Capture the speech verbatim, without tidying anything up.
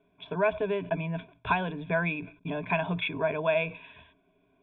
The rest of it, I mean, the pilot is very, you know, kind of hooks you right away.